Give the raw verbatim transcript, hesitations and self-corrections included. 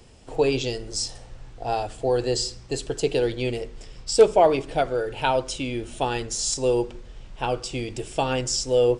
equations uh, for this, this particular unit. So far we've covered how to find slope, how to define slope,